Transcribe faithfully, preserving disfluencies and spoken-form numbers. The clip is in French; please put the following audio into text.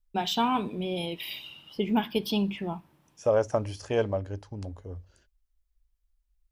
machin, mais pff, c'est du marketing, tu vois. Ça reste industriel malgré tout, donc euh,